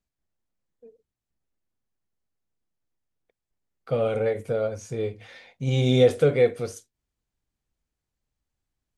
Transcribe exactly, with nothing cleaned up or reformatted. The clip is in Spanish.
Correcto, sí. Y esto que pues